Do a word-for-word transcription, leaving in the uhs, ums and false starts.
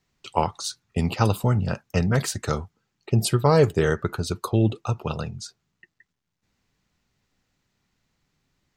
Auks in California and Mexico can survive there because of cold upwellings.